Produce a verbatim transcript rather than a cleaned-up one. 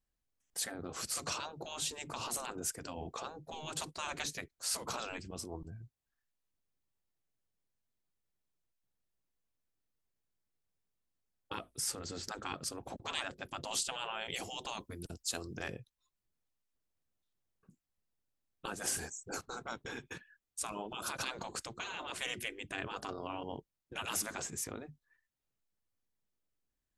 確かに、普通観光しに行くはずなんですけど、観光はちょっとだけしてすぐカジノ行きますもんね。あ、そうです。そうです。なんか、その国内だってやっぱどうしてもあの違法賭博になっちゃうんで、まあですね。その、まあ、か韓国とか、まあ、フィリピンみたいな、まあ、あとあの、ララスベガスですよね。